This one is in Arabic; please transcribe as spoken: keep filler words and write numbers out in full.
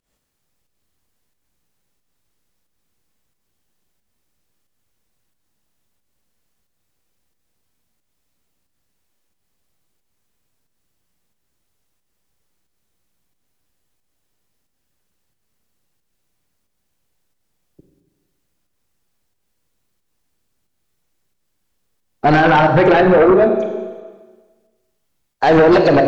انا انا على فكره عايز اقول لك عايز اقول لك انا